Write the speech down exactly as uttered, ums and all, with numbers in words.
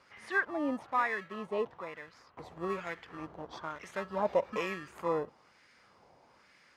certainly inspired these eighth graders. It's really hard to make that shot. It's like you have to aim for